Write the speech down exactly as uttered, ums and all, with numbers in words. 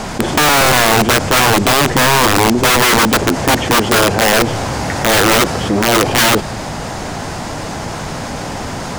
This now lines up down the downtown, and we've got all the different features that it has. Uh, it looks and what it has.